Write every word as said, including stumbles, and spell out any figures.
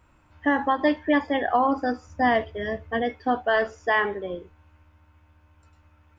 Her mother Kristen also served in the Manitoba Assembly.